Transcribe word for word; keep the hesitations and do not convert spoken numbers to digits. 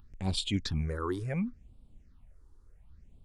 asked you to marry him?